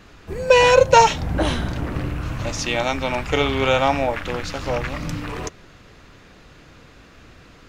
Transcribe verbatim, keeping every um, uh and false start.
Merda! Eh sì, tanto non credo durerà molto questa cosa.